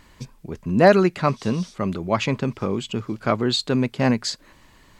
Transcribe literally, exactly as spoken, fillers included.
with Natalie Compton from the Washington Post, who covers the mechanics